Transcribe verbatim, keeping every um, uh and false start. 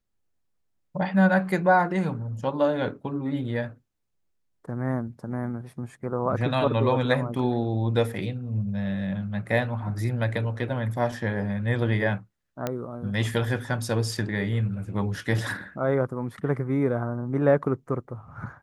واحنا هنأكد بقى عليهم وان شاء الله كله يجي يعني. تمام تمام، مفيش مشكلة، هو عشان أكيد نقول برضو لهم اللي هتلاقيهم عايزين حاجة. انتوا دافعين آه، مكان وحاجزين مكان وكده، ما ينفعش آه، نلغي يعني. أيوه أيوه نعيش فاهم. في الآخر خمسة بس اللي جايين، هتبقى مشكلة. أيوه هتبقى مشكلة كبيرة، مين اللي هياكل التورتة؟